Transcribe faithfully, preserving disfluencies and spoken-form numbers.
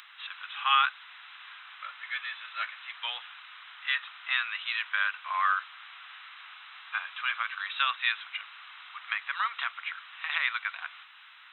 if it's hot. But the good news is I can see both it and the heated bed are at twenty-five degrees Celsius, which would make them room temperature. Hey, look at that.